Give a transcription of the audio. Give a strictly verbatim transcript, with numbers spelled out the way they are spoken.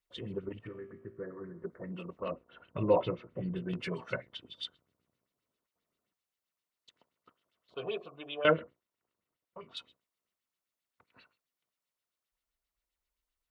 individually because they really dependent upon a lot of individual factors. So here's a video.